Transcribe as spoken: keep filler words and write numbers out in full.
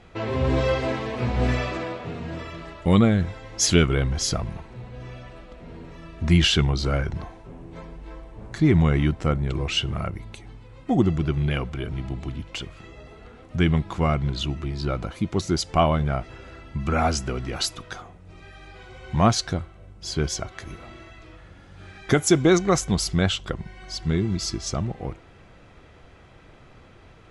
Ona je sve vreme sa mnom. Dišemo zajedno. Krije moje jutarnje loše navike. Mogu da budem neobrijan i bubuljičav, da imam kvarne zube i zadah i posle spavanja brazde od jastuka. Maska sve sakriva. Kad se bezglasno smeškam, smeju mi se samo oči.